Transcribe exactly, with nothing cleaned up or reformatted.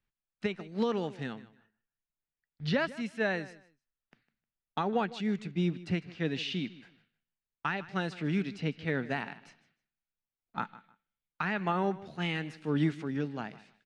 think little of him. Jesse says, I want you to be taking care of the sheep. I have plans for you to take care of that. I, I have my own plans for you for your life.